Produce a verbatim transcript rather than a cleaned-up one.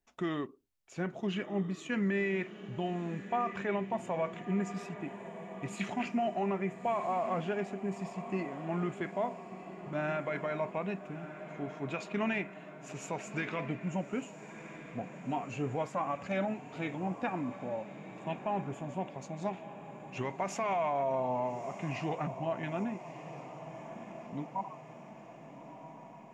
que c'est un projet ambitieux, mais dans pas très longtemps, ça va être une nécessité. Et si franchement, on n'arrive pas à, à gérer cette nécessité, on ne le fait pas, ben bye bye la planète. Il faut, faut dire ce qu'il en est. Ça, ça se dégrade de plus en plus. Bon, moi, je vois ça à très long, très grand terme, quoi. trente ans, deux cents ans, trois cents ans. Je vois pas ça à quinze jours, un mois, une année. Donc,